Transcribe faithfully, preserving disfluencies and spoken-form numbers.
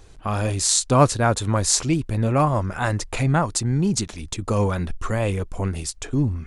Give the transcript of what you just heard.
I started out of my sleep in alarm and came out immediately to go and pray upon his tomb.